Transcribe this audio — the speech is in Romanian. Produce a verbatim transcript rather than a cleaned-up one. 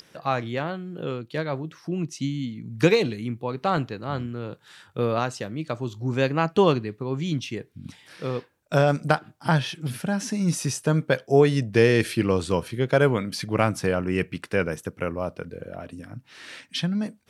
Ariane chiar a avut funcții grele, importante, da? În Asia Mică, a fost guvernator de provincie. Da, aș vrea să insistăm pe o idee filozofică care, bun, siguranța e a lui Epictet, dar este preluată de Arian, și anume